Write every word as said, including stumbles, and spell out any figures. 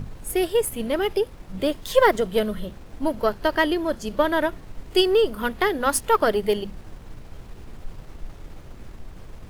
ସେହି ସିନେମାଟି ଦେଖିବା ଯୋଗ୍ୟ ନୁହେଁ। ମୁଁ ଗତକାଲି ମୋ ଜୀବନର ତିନି ଘଣ୍ଟା ନଷ୍ଟ କରିଦେଲି।